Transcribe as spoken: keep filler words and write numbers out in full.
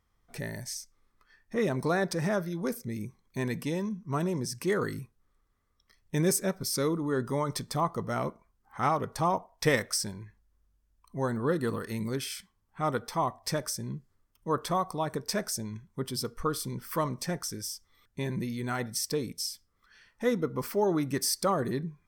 Cast. Hey, I'm glad to have you with me. And again, my name is Gary. In this episode, we're going to talk about how to talk Texan, or in regular English, how to talk Texan, or talk like a Texan, which is a person from Texas in the United States. Hey, but before we get started,